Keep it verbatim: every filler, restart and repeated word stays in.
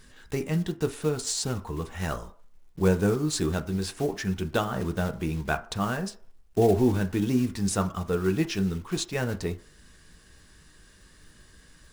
they entered the first circle of hell, where those who had the misfortune to die without being baptized, or who had believed in some other religion than Christianity,